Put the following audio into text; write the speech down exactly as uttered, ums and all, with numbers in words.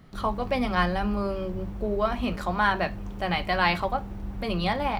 เขาก็เป็นอย่างนั้นแหละมึงกูว่าเห็นเขามาแบบแต่ไหนแต่ไรเขาก็เป็นอย่างเงี้ยแหละ